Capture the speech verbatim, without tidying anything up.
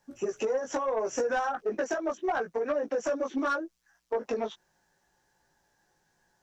Si es que eso se da, empezamos mal, pues no, empezamos mal porque nos